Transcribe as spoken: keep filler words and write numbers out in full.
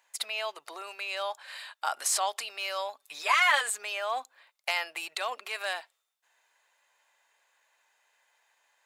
meal, the blue meal, uh, the salty meal, Yaz meal, and the don't give a